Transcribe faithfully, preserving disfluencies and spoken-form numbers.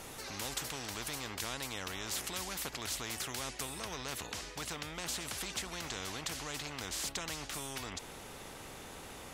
Multiple living and dining areas flow effortlessly throughout the lower level with a massive feature window integrating the stunning pool and